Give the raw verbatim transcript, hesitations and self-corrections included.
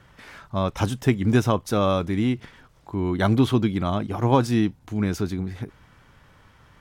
어, 다주택 임대사업자들이 그 양도소득이나 여러 가지 부분에서 지금 해,